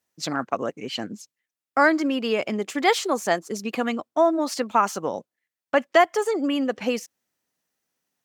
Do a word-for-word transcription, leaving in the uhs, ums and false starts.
consumer publications. Earned media in the traditional sense is becoming almost impossible, but that doesn't mean the pace